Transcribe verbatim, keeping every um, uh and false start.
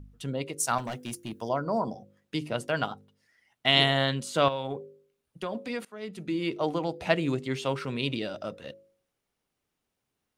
to make it sound like these people are normal, because they're not. And so don't be afraid to be a little petty with your social media a bit.